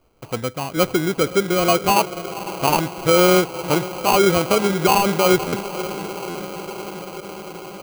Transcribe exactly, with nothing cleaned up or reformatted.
ท่านอาจารย์และสิ่งที่เกิดขึ้นคืออะไรครับการเทของใจของท่านวิญญาณบริสุทธิ์